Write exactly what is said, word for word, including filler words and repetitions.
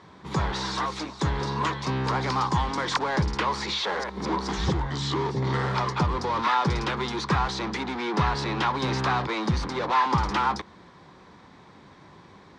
Rocking my own merch, wear a ghosty shirt. What the fuck is up now? Hoverboard mobbing, never use caution. P D B watching, now we ain't stopping. Used to be a Walmart mob.